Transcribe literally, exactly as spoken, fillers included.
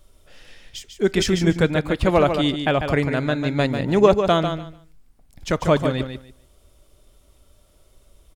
És ők is úgy működnek, hogy ha valaki el akar innen menni, menjen nyugodtan, csak hagyjon itt